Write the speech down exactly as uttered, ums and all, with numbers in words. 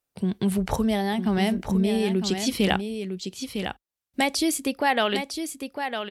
On, on vous promet rien quand même, mais l'objectif est là. Mais l'objectif est là. Mathieu, c'était quoi alors le Mathieu, c'était quoi alors le